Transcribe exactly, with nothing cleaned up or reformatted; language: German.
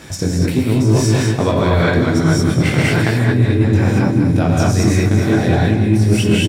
Ist das im Kino so? Aber euer Gemeinschaft wahrscheinlich da sehen wir ja inzwischen